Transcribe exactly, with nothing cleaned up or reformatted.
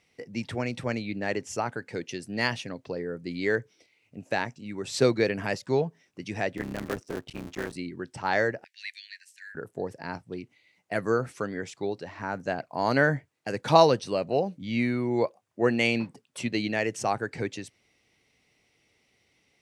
the twenty twenty United Soccer Coaches National Player of the Year. In fact, you were so good in high school that you had your number thirteen jersey retired. I believe only the third or fourth athlete ever from your school to have that honor. At the college level, you were named to the United Soccer Coaches